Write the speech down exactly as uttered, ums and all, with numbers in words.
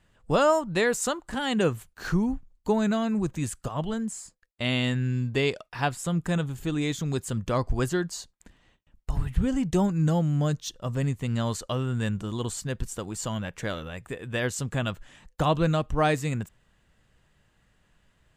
Well, there's some kind of coup going on with these goblins, and they have some kind of affiliation with some dark wizards. But we really don't know much of anything else other than the little snippets that we saw in that trailer. Like, th there's some kind of goblin uprising, and it's